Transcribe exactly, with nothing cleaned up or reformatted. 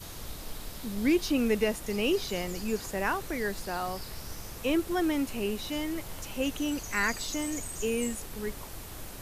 reaching the destination that you have set out for yourself, implementation, taking action is required.